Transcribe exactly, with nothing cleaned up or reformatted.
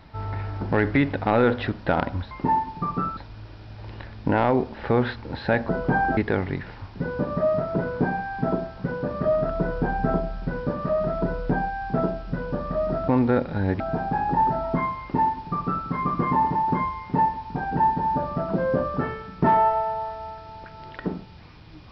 Repeat other two times. Now first, second guitar riff. Second uh,